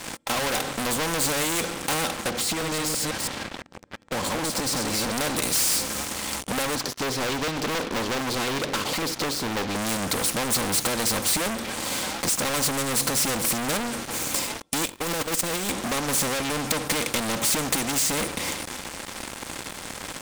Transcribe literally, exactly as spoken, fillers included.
Ahora nos vamos a ir a opciones o ajustes adicionales. Una vez que estés ahí dentro, nos vamos a ir a gestos y movimientos. Vamos a buscar esa opción que está más o menos casi al final, y una vez ahí vamos a darle un toque en la opción que dice